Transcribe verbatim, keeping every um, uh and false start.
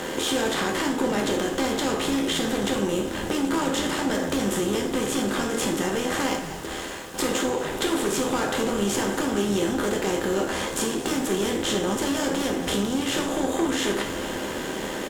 需要查看购买者的带照片、身份证明，并告知他们电子烟对健康的潜在危害。最初，政府计划推动一项更为严格的改革，即电子烟只能在药店凭医生或护士